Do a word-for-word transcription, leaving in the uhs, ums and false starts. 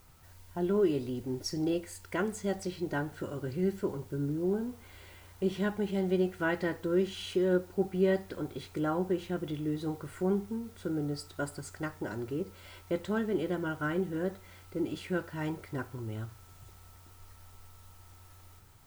Hallo ihr Lieben, zunächst ganz herzlichen Dank für eure Hilfe und Bemühungen. Ich habe mich ein wenig weiter durchprobiert und ich glaube, ich habe die Lösung gefunden, zumindest was das Knacken angeht. Wäre toll, wenn ihr da mal reinhört, denn ich höre kein Knacken mehr.